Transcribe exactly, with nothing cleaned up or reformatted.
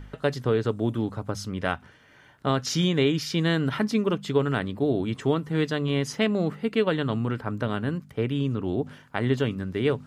까지 더해서 모두 갚았습니다. 어, 지인 A씨는 한진그룹 직원은 아니고 이 조원태 회장의 세무 회계 관련 업무를 담당하는 대리인으로 알려져 있는데요.